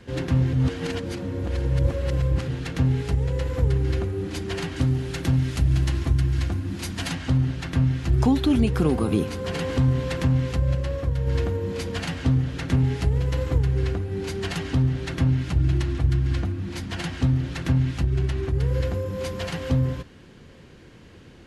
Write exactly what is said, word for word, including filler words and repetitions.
Kulturni krugovi.